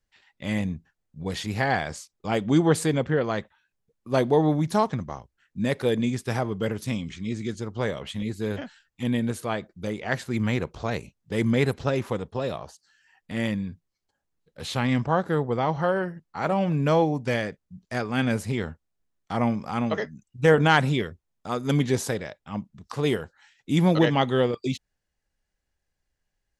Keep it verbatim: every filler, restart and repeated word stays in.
And what she has, like we were sitting up here, like, like what were we talking about? N E C A needs to have a better team. She needs to get to the playoffs. She needs to, yeah. and then it's like they actually made a play. They made a play for the playoffs. And Cheyenne Parker, without her, I don't know that Atlanta's here. I don't, I don't, okay. They're not here. Uh, let me just say that. I'm clear. Even okay. with my girl, Alicia,